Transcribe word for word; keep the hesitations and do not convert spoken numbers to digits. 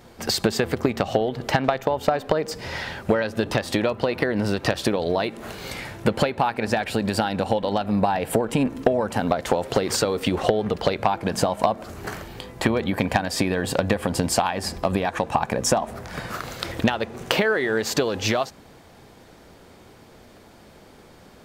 specifically to hold ten by twelve size plates, whereas the Testudo plate carrier, and this is a Testudo Light, the plate pocket is actually designed to hold eleven by fourteen or ten by twelve plates. So if you hold the plate pocket itself up to it, you can kind of see there's a difference in size of the actual pocket itself. Now the carrier is still adjustable.